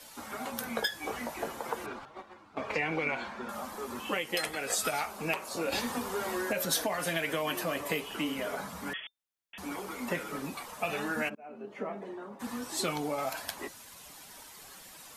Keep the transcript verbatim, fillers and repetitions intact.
Okay, I'm gonna, right there, I'm gonna stop, and that's uh, that's as far as I'm gonna go until I take the uh, take the other rear end out of the truck. So uh,